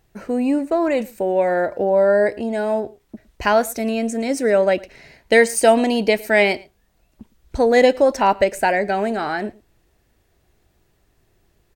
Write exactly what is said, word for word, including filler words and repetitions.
who you voted for, or, you know, Palestinians in Israel. Like, there's so many different political topics that are going on.